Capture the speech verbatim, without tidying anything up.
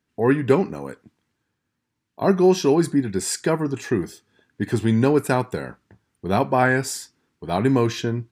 or you don't know it. Our goal should always be to discover the truth because we know it's out there, without bias, without emotion,